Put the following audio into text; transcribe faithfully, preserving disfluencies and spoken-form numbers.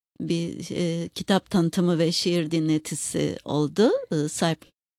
bir e, kitap tanıtımı ve şiir dinletisi oldu. E, Sarp